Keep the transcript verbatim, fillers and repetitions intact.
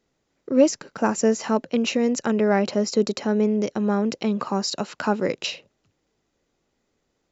risk classes help insurance underwriters to determine the amount and cost of coverage